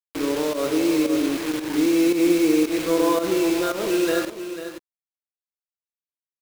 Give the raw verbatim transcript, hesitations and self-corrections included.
إبراهيم والذين